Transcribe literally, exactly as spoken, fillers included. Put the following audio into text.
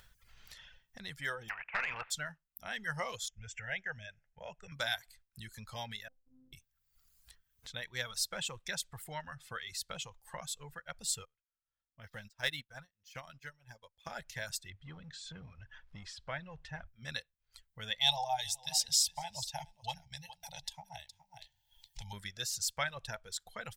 And if you're a returning listener, I'm your host, Mister Anchorman. Welcome back. You can call me M C. Tonight we have a special guest performer for a special crossover episode. My friends Heidi Bennett and Sean German have a podcast debuting soon, the Spinal Tap Minute, where they analyze This is Spinal Tap one minute at a time. The movie This is Spinal Tap is quite a